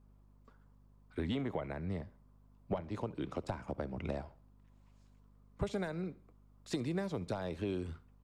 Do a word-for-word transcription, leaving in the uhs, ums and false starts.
หรือยิ่งไปกว่านั้นเนี่ยวันที่คนอื่นเขาจากเราไปหมดแล้วเพราะฉะนั้นสิ่งที่น่าสนใจคือ